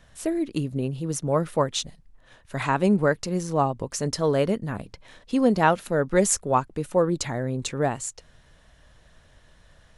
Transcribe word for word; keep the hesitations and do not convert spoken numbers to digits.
Third evening he was more fortunate, for having worked at his law books until late at night, he went out for a brisk walk before retiring to rest.